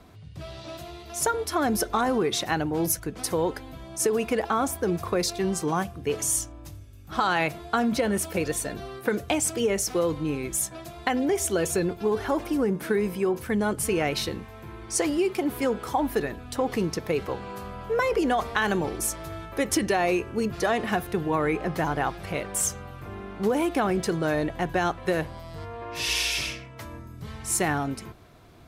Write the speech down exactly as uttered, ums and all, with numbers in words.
Sometimes I wish animals could talk so we could ask them questions like this. Hi, I'm Janice Peterson from S B S World News, and this lesson will help you improve your pronunciation so you can feel confident talking to people. Maybe not animals, but today we don't have to worry about our pets. We're going to learn about the sh sound